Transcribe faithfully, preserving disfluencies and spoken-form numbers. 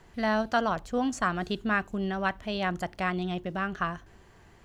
แล้วตลอดช่วงสามอาทิตย์มาคุณณวัฒน์พยายามจัดการยังไงไปบ้างคะ